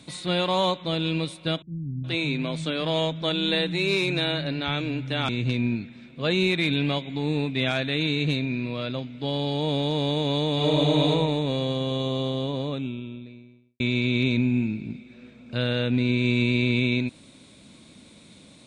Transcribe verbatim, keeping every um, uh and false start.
الصراط المستقيم صراط الذين أنعمت عليهم غير المغضوب عليهم ولا الضالين آمين.